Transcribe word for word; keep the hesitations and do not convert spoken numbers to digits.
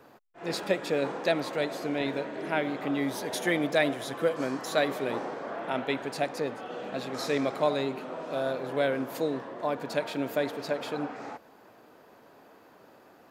This picture demonstrates to me that how you can use extremely dangerous equipment safely and be protected. As you can see, my colleague uh, is wearing full eye protection and face protection.